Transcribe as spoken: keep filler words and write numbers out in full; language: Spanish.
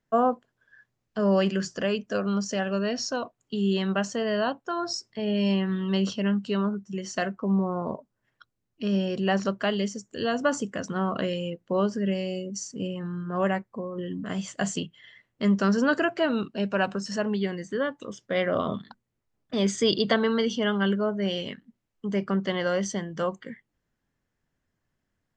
Photoshop o Illustrator, no sé, algo de eso. Y en base de datos eh, me dijeron que íbamos a utilizar como eh, las locales, est- las básicas, ¿no? Eh, Postgres, em, Oracle, ay, así. Entonces no creo que mm, eh, para procesar millones de datos, pero eh, sí. Y también me dijeron algo de, de contenedores en Docker.